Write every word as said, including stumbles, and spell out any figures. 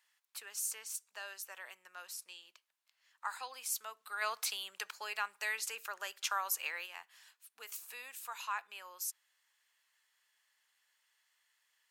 to assist those that are in the most need. Our Holy Smoke Grill team deployed on Thursday for Lake Charles area with food for hot meals.